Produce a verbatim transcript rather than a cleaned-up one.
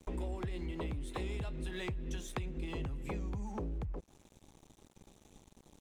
Calling your name, stayed up too late, just thinking of you.